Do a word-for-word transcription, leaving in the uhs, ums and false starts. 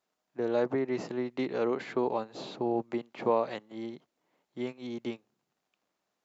the library recently did a roadshow on Soo Bin Chua and Ying E Ding